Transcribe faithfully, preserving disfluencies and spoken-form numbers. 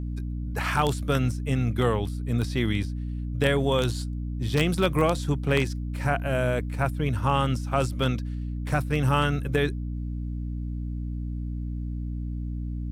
house bands in Girls in the series. There was James LaGrosse, who plays Ka- uh, Catherine Hahn's husband. Catherine Hahn, there